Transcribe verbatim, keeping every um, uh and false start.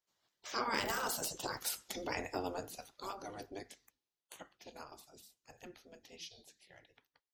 Power analysis attacks combine elements of algorithmic cryptanalysis and implementation security.